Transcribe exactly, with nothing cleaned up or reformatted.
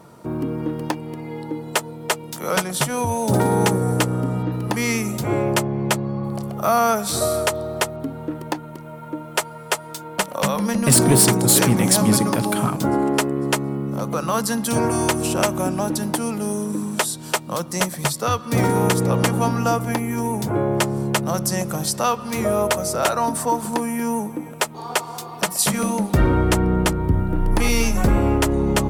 Girl, it's you, me, us. Exclusive to Speedex Music dot com. I got nothing to lose, I got nothing to lose. Nothing can stop me, oh, stop me from loving you. Nothing can stop me, oh, cause I don't fall for you. It's you, me,